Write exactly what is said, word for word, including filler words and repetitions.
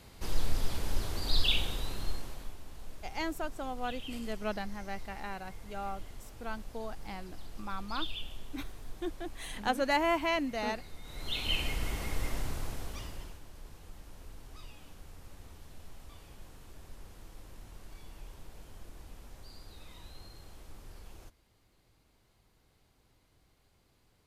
En sak som har varit mindre bra den här veckan är att jag sprang på en mamma. Mm. Alltså det här händer.